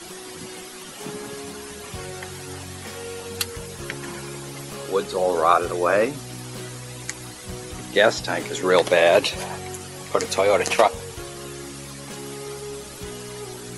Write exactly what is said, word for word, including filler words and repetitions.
Wood's all rotted away. The gas tank is real bad for the Toyota truck.